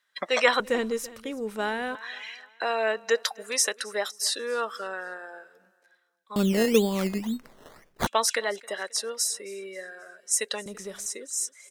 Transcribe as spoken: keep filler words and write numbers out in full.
de garder un esprit ouvert, euh, de trouver cette ouverture euh, en elle ou en lui. Je pense que la littérature, c'est, euh, c'est un exercice